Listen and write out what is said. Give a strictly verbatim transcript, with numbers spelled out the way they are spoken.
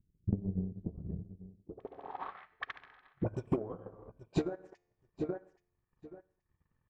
That's a four. So that's so that's